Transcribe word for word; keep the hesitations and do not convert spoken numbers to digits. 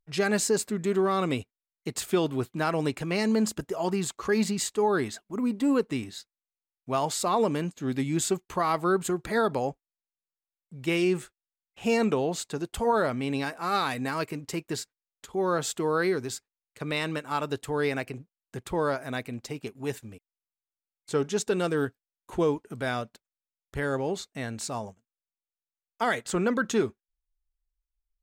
Genesis through Deuteronomy. It's filled with not only commandments, but all these crazy stories. What do we do with these? Well, Solomon, through the use of proverbs or parable, gave handles to the Torah, meaning, I, ah, now I can take this Torah story or this commandment out of the Torah and I can the Torah and I can take it with me. So just another quote about parables and Solomon. All right, so number two.